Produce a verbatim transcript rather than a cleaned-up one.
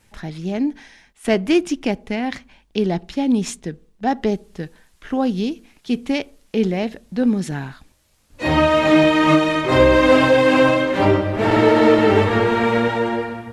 Vienne, sa dédicataire est la pianiste Babette Ployer, qui était élève de Mozart.